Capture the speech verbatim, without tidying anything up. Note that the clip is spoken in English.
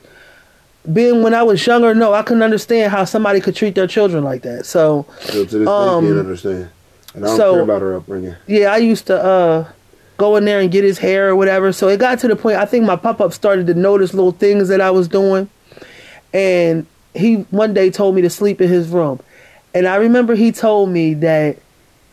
being when I was younger, no, I couldn't understand how somebody could treat their children like that. So, so to this um, day, I can't understand. And I don't so, care about her upbringing. Yeah, I used to uh, go in there and get his hair or whatever. So it got to the point, I think my pop-up started to notice little things that I was doing. And he one day told me to sleep in his room. And I remember he told me that